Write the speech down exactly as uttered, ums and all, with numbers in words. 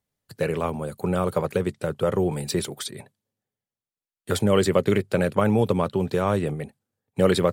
bakteerilaumoja, kun ne alkavat levittäytyä ruumiin sisuksiin. Jos ne olisivat yrittäneet vain muutamaa tuntia aiemmin, ne olisivat